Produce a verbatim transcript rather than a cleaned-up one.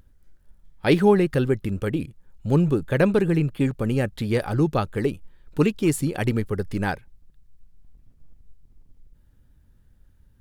ஐஹோளே கல்வெட்டின்படி, முன்பு கடம்பர்களின் கீழ் பணியாற்றிய அலுபாக்களை புலிகேசி அடிமைப்படுத்தினார்.